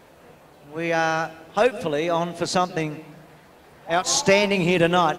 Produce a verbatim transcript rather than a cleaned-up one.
We are hopefully on for something outstanding here tonight.